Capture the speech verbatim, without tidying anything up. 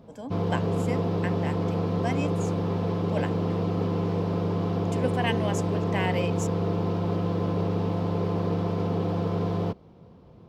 Foto, valzer, andante, variazione, polacca. Ce lo faranno ascoltare